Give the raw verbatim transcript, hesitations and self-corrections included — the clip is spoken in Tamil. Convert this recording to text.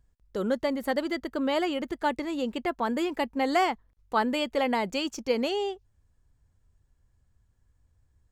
தொண்ணூத்தைந்து சதவீதத்துக்கு மேல எடுத்துக்காட்டுன்னு என்கிட்ட பந்தயம் கட்டுனேல்ல, பந்தயத்துல நான் ஜெயிச்சிட்டேனே.